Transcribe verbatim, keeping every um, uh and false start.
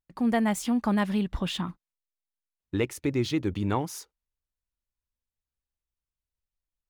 condamnation qu'en avril prochain. L'ex-P D G de Binance,